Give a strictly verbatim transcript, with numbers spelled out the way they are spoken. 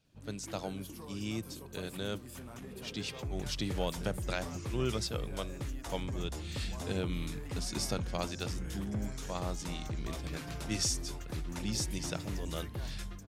wenn es darum geht, äh, ne, Stichpunkt, Stichwort Web drei Punkt null, was ja irgendwann kommen wird, ähm, das ist dann quasi, dass du quasi im Internet bist. Also du liest nicht Sachen, sondern